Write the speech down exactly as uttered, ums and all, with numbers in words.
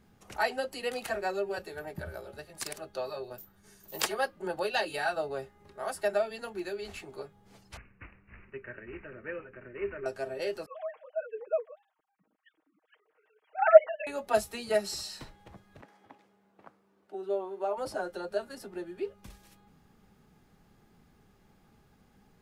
Ay, no tiré mi cargador, voy a tirar mi cargador. Dejen cierro todo, güey. Encima me voy lagueado, güey. Nada más que andaba viendo un video bien chingón. De carrerita, la veo, la carrerita, la carrerita. Digo pastillas. Pues vamos a tratar de sobrevivir.